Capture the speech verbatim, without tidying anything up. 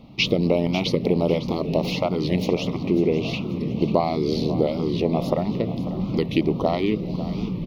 Também nesta primeira etapa fechar as infraestruturas de base da Zona Franca, daqui do Caio,